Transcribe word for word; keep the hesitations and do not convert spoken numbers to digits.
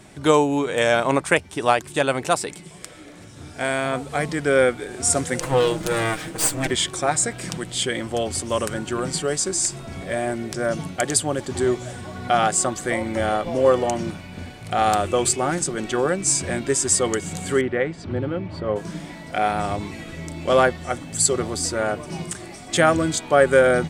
Go uh, on a trek like Fjällräven Classic? Uh, I did a, something called uh, a Swedish Classic, which uh, involves a lot of endurance races, and um, I just wanted to do uh, something uh, more along uh, those lines of endurance, and this is over three days minimum. So, um, well, I, I sort of was uh, challenged by the